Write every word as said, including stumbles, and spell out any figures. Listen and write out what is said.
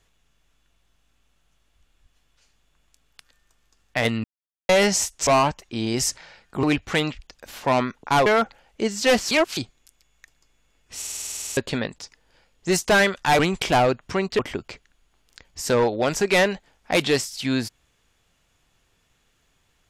And best part is we will print from our it's just here document. This time Irene Cloud print Outlook. So once again I just use